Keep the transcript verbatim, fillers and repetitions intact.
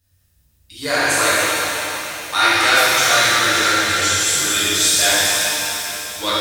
Yeah, it's like I definitely try to encourage other musicians to really respect what